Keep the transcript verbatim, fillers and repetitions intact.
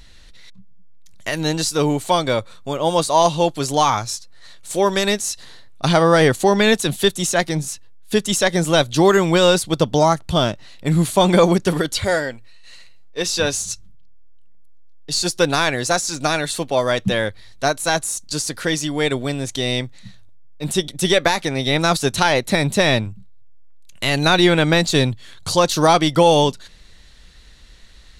And then just the Hufanga when almost all hope was lost. Four minutes. I have it right here. Four minutes and fifty seconds. fifty seconds left. Jordan Willis with the blocked punt and Hufanga with the return. It's just, it's just the Niners. That's just Niners football right there. That's that's just a crazy way to win this game. And to to get back in the game, that was to tie at ten ten. And not even to mention clutch Robbie Gould.